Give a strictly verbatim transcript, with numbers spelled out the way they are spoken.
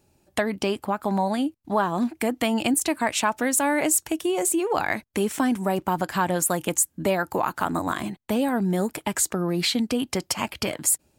Third date guacamole? Well, good thing Instacart shoppers are as picky as you are. They find ripe avocados like it's their guac on the line. They are milk expiration date detectives.